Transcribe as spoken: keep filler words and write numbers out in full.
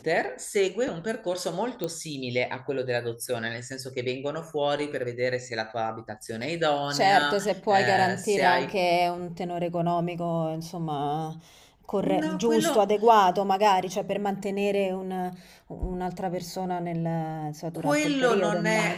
segue un percorso molto simile a quello dell'adozione, nel senso che vengono fuori per vedere se la tua abitazione è idonea, Certo, se puoi eh, garantire se hai... anche un tenore economico, insomma, corre- No, giusto, quello... adeguato, magari, cioè per mantenere un- un'altra persona nel, insomma, durante il Quello periodo, non è,